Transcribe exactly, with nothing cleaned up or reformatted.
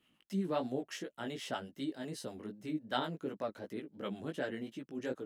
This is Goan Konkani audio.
ती वा मोक्ष आनी शांती आनी समृध्दी दान करपाखातीर ब्रह्मचारिणीची पुजा करतात.